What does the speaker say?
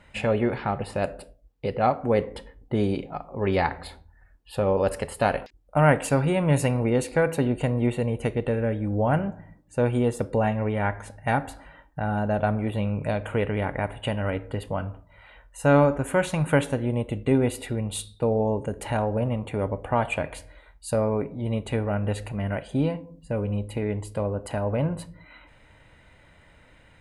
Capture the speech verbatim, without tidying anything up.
show you how to set it up with the uh, React. So let's get started. Alright, so here I'm using V S Code, so you can use any ticket data you want. So here's a blank React apps uh, that I'm using uh, Create React app to generate this one. So the first thing first that you need to do is to install the Tailwind into our projects. So you need to run this command right here. So we need to install the Tailwind.